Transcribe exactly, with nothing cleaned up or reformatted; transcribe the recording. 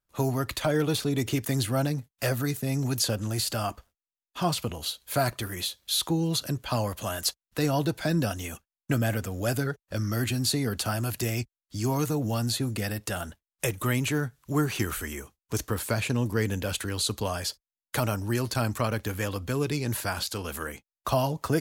who work tirelessly to keep things running, everything would suddenly stop. Hospitals, factories, schools, and power plants, they all depend on you. No matter the weather, emergency, or time of day, you're the ones who get it done. At Grainger, we're here for you with professional-grade industrial supplies. Count on real-time product availability and fast delivery. Call, click,